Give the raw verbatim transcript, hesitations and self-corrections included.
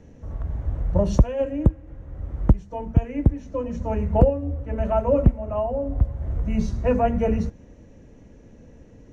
προσφέρει εις των περίπιστων ιστορικών και μεγαλώνυμων λαών της Ευαγγελιστικής